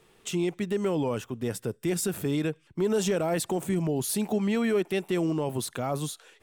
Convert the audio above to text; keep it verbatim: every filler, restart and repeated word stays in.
Boletim epidemiológico desta terça-feira, Minas Gerais confirmou cinco mil e oitenta e um novos casos